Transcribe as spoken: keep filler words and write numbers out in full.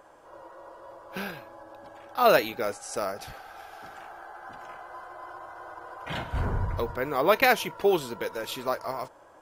I'll let you guys decide. Open. I like how she pauses a bit there. She's like, oh,